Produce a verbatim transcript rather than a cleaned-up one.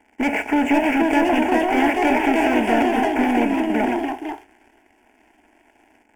L'explosion jeta contre terre quelques soldats, dont les blancs.